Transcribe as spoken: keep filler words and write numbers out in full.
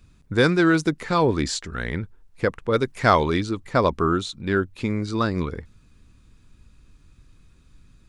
Then there is the Cowley strain, kept by the Cowleys of Callipers near King's Langley.